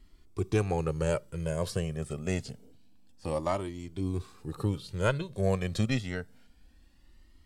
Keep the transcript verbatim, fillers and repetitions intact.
put them on the map, and now I'm saying as a legend. So a lot of these new recruits, and I knew going into this year,